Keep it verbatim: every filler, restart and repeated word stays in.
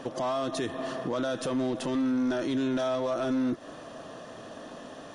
تقاته ولا تموتن إلا وأنتم